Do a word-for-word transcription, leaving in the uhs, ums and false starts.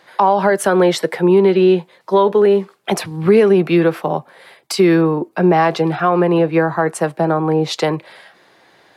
All Hearts Unleashed, the community globally. It's really beautiful to imagine how many of your hearts have been unleashed. And